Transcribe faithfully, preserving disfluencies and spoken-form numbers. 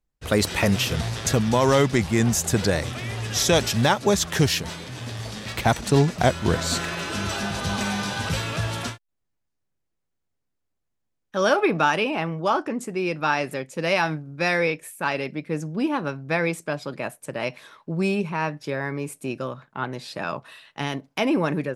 Place pension. Tomorrow begins today. Search NatWest Cushion. Capital at risk. Hello, everybody, and welcome to The Advisor. Today, I'm very excited because we have a very special guest today. We have Jeremy Stiegel on the show. And anyone who does